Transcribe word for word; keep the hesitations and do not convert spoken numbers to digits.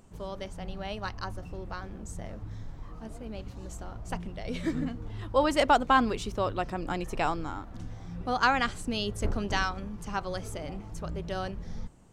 for this anyway, like as a full band. So I'd say maybe from the start, second day. What was it about the band which you thought, like, I'm, I need to get on that? Well, Aaron asked me to come down to have a listen to what they'd done.